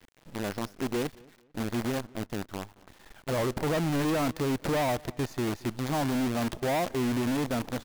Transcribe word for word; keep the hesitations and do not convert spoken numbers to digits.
de l'agence E D F, Une rivière, un territoire. Alors le programme Une rivière, un territoire a fêté ses, ses dix ans en deux mille vingt-trois et il est né d'un constat